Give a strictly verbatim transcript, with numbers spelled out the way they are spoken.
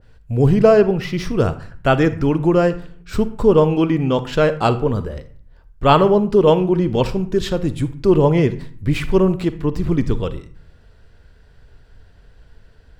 মহিলা এবং শিশুরা তাদের দোরগোড়ায় সূক্ষ্ম রঙ্গোলির নকশায় আলপনা দেয়। প্রাণবন্ত রঙগুলি বসন্তের সাথে যুক্ত রঙের বিস্ফোরণকে প্রতিফলিত করে।